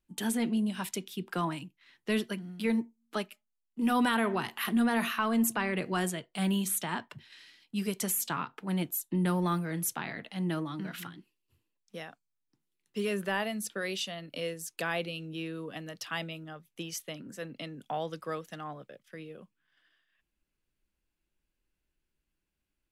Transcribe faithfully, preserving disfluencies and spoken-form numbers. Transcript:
doesn't mean you have to keep going. There's like, mm. you're like, no matter what, no matter how inspired it was at any step, you get to stop when it's no longer inspired and no longer mm-hmm. fun. Yeah. Because that inspiration is guiding you and the timing of these things and, and all the growth and all of it for you.